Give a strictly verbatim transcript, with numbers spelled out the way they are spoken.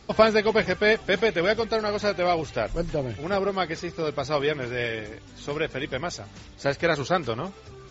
Fans de Cope G P, Pepe, te voy a contar una cosa que te va a gustar. Cuéntame. Una broma que se hizo el pasado viernes de sobre Felipe Massa. Sabes que era su santo, ¿no?